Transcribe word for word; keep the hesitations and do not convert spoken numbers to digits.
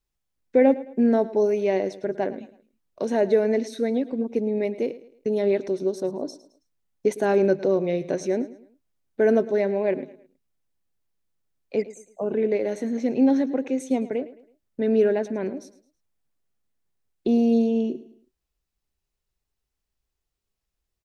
pero no podía despertarme. O sea, yo en el sueño como que en mi mente tenía abiertos los ojos y estaba viendo toda mi habitación, pero no podía moverme. Es horrible la sensación y no sé por qué siempre me miro las manos y